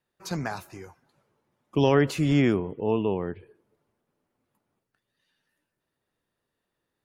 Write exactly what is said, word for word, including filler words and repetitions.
to Matthew. Glory to you, O Lord.